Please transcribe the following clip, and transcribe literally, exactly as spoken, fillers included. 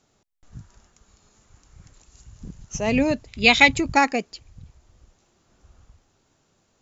салют я хочу какать